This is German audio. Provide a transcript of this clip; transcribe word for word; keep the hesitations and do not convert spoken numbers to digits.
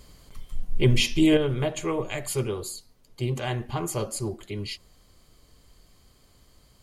Im Spiel Metro Exodus dient ein Panzerzug dem